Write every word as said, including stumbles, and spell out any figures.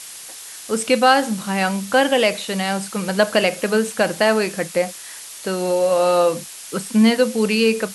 उसके पास भयंकर कलेक्शन है, उसको मतलब कलेक्टिबल्स करता है वो इकट्ठे। तो उसने तो पूरी एक